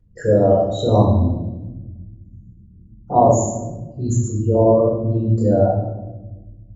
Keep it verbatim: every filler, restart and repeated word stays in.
Some of if you need uh,